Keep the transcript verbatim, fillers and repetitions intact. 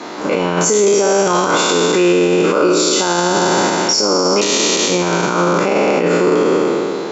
yeah, similar not to pay for each child. So yeah, I'll pair the food.